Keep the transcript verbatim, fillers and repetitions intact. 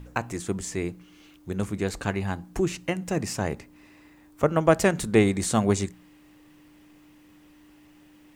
artists wey be say we no fit just carry hand push enter the side. For number ten today, the song wey she